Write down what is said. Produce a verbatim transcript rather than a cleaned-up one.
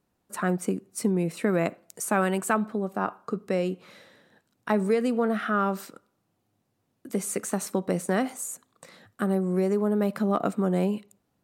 time to, to move through it. So an example of that could be, I really want to have this successful business and I really want to make a lot of money.